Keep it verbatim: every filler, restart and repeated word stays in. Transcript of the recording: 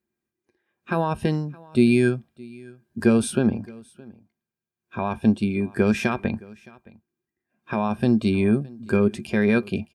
How often do you go swimming? How often do you go shopping? How often do you go to karaoke?